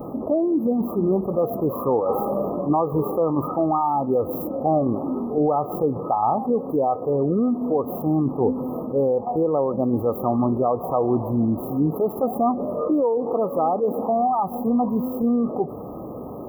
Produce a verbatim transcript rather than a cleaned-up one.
convencimento das pessoas. Nós estamos com áreas com o aceitável, que é até um por cento é, pela Organização Mundial de Saúde de infestação, e outras áreas com acima de cinco por cento.